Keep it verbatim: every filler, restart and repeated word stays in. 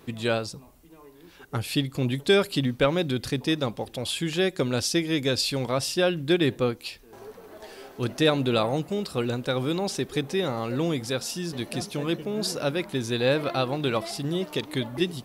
du jazz. Un fil conducteur qui lui permet de traiter d'importants sujets comme la ségrégation raciale de l'époque. Au terme de la rencontre, l'intervenant s'est prêté à un long exercice de questions-réponses avec les élèves avant de leur signer quelques dédicaces.